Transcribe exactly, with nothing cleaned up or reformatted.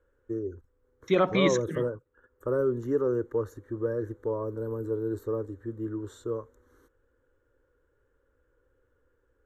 Sì. Ti No, beh, rapiscono. farei, farei un giro dei posti più belli, tipo andrei a mangiare nei ristoranti più di lusso.